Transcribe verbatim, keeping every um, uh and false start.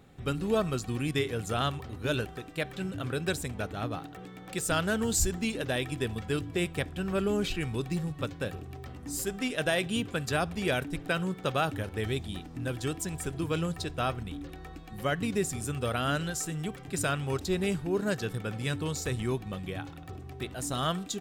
ਬੰਧੂਆ ਮਜ਼ਦੂਰੀ ਦੇ ਇਲਜ਼ਾਮ ਗਲਤ, ਕੈਪਟਨ ਅਮਰਿੰਦਰ ਸਿੰਘ ਦਾ ਦਾਅਵਾ। ਕਿਸਾਨਾਂ ਨੂੰ ਸਿੱਧੀ ਅਦਾਇਗੀ ਦੇ ਮੁੱਦੇ ਉੱਤੇ ਕੈਪਟਨ ਵੱਲੋਂ ਸ਼੍ਰੀ ਮੋਦੀ ਨੂੰ ਪੱਤਰ। ਸਿੱਧੀ ਅਦਾਇਗੀ ਪੰਜਾਬ ਦੀ ਆਰਥਿਕਤਾ ਨੂੰ ਤਬਾਹ ਕਰ ਦੇਵੇਗੀ, ਨਵਜੋਤ ਸਿੰਘ ਸਿੱਧੂ ਵੱਲੋਂ ਚੇਤਾਵਨੀ। ਵਾਢੀ ਦੇ ਸੀਜ਼ਨ ਦੌਰਾਨ ਸੰਯੁਕਤ ਕਿਸਾਨ ਮੋਰਚੇ ਨੇ ਹੋਰਨਾਂ ਜਥੇਬੰਦੀਆਂ ਤੋਂ ਸਹਿਯੋਗ ਮੰਗਿਆ ਤੇ ਅਸਾਮ 'ਚ